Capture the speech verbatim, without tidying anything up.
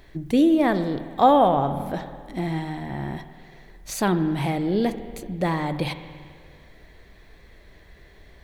del av eh, samhället där det